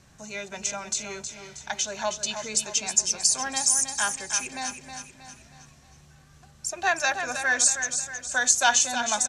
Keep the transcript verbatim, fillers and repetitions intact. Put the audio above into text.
here has been shown to actually help decrease the chances of soreness after treatment. Sometimes after the first first session, the muscle